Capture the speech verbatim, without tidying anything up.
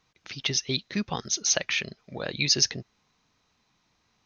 features a Coupons section where users can